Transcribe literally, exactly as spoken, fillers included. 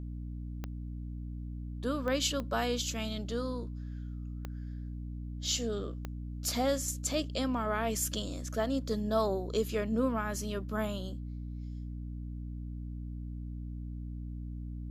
Do racial bias training. Do, shoot, test, take M R I scans. Because I need to know if your neurons in your brain